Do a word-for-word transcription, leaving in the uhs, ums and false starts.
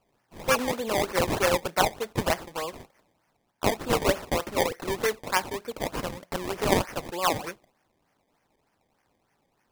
Signal to noise ratio is about fifty decibels. I P address for user passive detection and user access low.